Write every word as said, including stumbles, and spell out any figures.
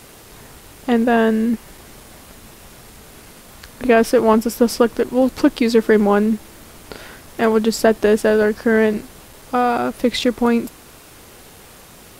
And then I guess it wants us to select it. We'll click user frame one, and we'll just set this as our current uh, fixture point.